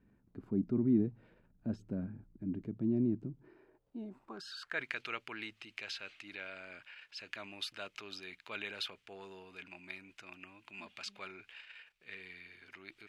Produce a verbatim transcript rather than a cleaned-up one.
que fue Iturbide, hasta Enrique Peña Nieto. Y pues caricatura política, sátira, sacamos datos de cuál era su apodo del momento, ¿no? Como a Pascual eh,